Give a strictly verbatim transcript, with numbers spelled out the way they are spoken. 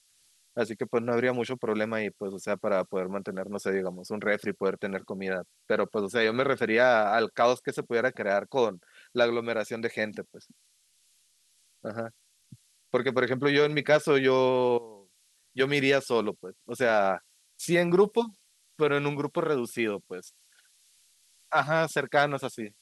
Así que, pues, no habría mucho problema ahí, pues, o sea, para poder mantener, no sé, digamos, un refri, poder tener comida. Pero, pues, o sea, yo me refería al caos que se pudiera crear con la aglomeración de gente, pues. Ajá. Porque, por ejemplo, yo en mi caso, yo yo me iría solo, pues. O sea, sí en grupo, pero en un grupo reducido, pues. Ajá, cercanos así.